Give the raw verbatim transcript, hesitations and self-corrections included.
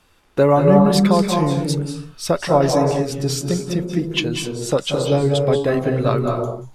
There are numerous cartoons satirizing his distinctive features, such as those by David Lowe.